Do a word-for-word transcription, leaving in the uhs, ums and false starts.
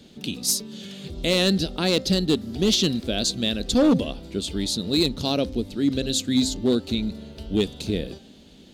And I attended Mission Fest Manitoba just recently and caught up with three ministries working with kids.